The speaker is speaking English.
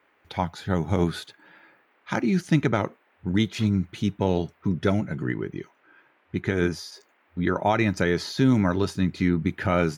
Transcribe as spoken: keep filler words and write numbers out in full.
talk show host, how do you think about reaching people who don't agree with you? Because your audience, I assume, are listening to you because